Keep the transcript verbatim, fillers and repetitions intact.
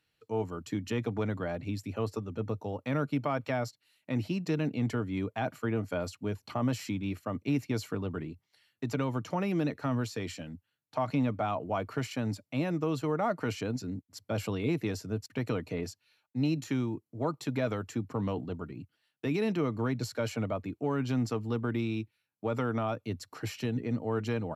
over to Jacob Winograd. He's the host of the Biblical Anarchy podcast, and he did an interview at Freedom Fest with Thomas Sheedy from Atheists for Liberty. It's an over twenty-minute conversation talking about why Christians and those who are not Christians, and especially atheists in this particular case, need to work together to promote liberty. They get into a great discussion about the origins of liberty, whether or not it's Christian in origin or